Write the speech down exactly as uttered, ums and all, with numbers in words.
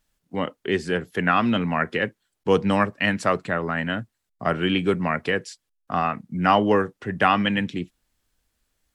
is a phenomenal market. Both North and South Carolina are really good markets. Um, now we're predominantly